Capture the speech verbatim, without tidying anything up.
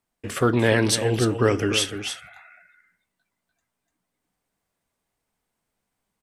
Ferdinand's older brothers.